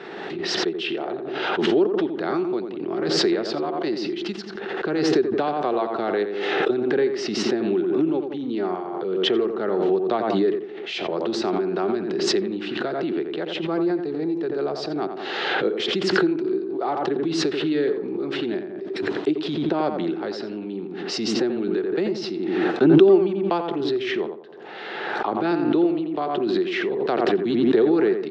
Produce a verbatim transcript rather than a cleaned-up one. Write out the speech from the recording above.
special, vor putea în continuare să iasă la pensie. Știți care este data la care întreg sistemul, în opinia celor care au votat ieri și au adus amendamente semnificative, chiar și variante venite de la Senat? Știți când ar trebui să fie, în fine, echitabil, hai să numim, sistemul de pensii? În două mii patruzeci și opt. Abia în două mii patruzeci și opt ar trebui teoretic